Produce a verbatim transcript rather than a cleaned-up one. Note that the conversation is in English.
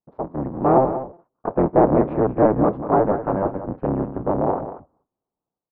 Well, I think that makes your day much brighter, and as it continues to go on.